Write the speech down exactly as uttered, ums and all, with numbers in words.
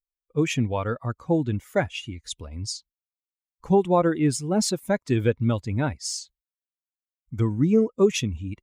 Ocean water are cold and fresh, he explains. Cold water is less effective at melting ice. The real ocean heat